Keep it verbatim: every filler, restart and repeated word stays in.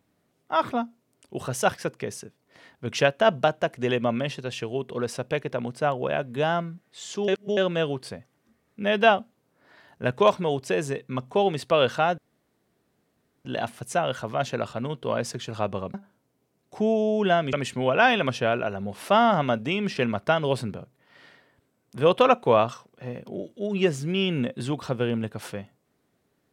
אחלה. הוא חסך קצת כסף. וכשאתה באת כדי לממש את השירות או לספק את המוצר, הוא היה גם סופר מרוצה. נהדר. לקוח מרוצה זה מקור מספר אחד להפצה רחבה של החנות או העסק שלך ברמה. כולם ישמעו עליי, למשל, על המופע המדהים של מתן רוסנברג. ואותו לקוח, הוא, הוא יזמין זוג חברים לקפה.